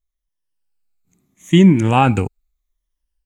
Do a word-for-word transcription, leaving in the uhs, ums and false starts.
Finnlado